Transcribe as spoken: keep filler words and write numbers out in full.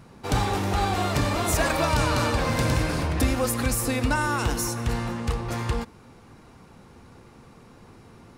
Церква, ти воскресив нас.